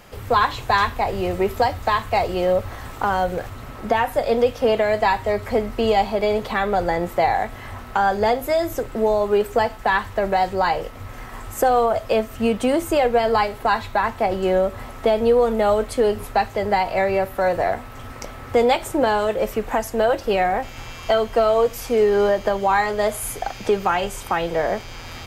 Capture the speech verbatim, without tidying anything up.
flash back at you, reflect back at you, um, that's an indicator that there could be a hidden camera lens there. Uh, lenses will reflect back the red light. So if you do see a red light flash back at you, then you will know to inspect in that area further. The next mode, if you press mode here, it'll go to the wireless device finder.